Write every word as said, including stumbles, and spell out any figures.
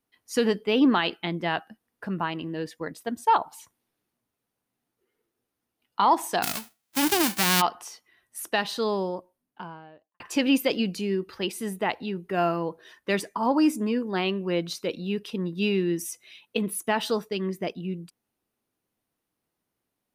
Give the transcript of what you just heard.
so that they might end up combining those words themselves. Also, thinking about special uh, activities that you do, places that you go, there's always new language that you can use in special things that you do.